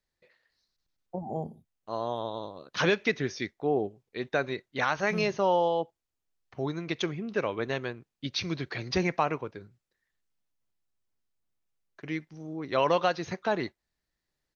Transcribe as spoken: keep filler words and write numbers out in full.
어, 어. 어, 가볍게 들 수 있고, 일단은 응. 야상에서 보는 게 좀 힘들어. 왜냐면 이 친구들 굉장히 빠르거든. 그리고 여러 가지 색깔이 있고,